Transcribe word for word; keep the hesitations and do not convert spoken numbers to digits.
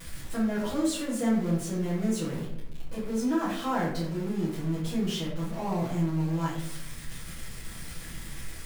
From their close resemblance in their misery, it was not hard to believe in the kinship of all animal life.